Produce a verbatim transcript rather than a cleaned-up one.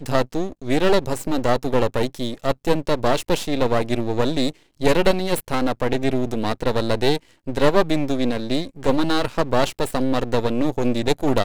ಧಾತು ವಿರಳ ಭಸ್ಮ ಧಾತುಗಳ ಪೈಕಿ ಅತ್ಯಂತ ಬಾಷ್ಪಶೀಲವಾಗಿರುವಲ್ಲಿ ಎರಡನೆಯ ಸ್ಥಾನ ಪಡೆದಿರುವುದು ಮಾತ್ರವಲ್ಲದೆ ದ್ರವ ಬಿಂದುವಿನಲ್ಲಿ ಗಮನಾರ್ಹ ಬಾಷ್ಪ ಸಮ್ಮರ್ದವನ್ನು ಹೊಂದಿದೆ ಕೂಡ.